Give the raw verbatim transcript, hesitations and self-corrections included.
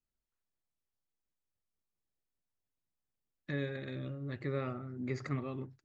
آه، ده كده الجيس كان غلط.